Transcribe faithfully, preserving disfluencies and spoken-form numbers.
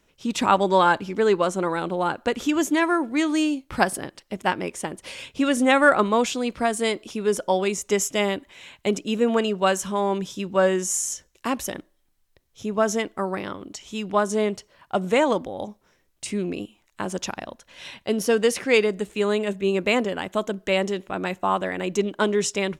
He traveled a lot. He really wasn't around a lot, but he was never really present, if that makes sense. He was never emotionally present. He was always distant. And even when he was home, he was absent. He wasn't around. He wasn't available to me as a child. And so this created the feeling of being abandoned. I felt abandoned by my father, and I didn't understand